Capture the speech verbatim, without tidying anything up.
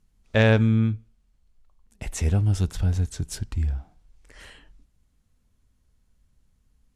Ähm, erzähl doch mal so zwei Sätze zu dir.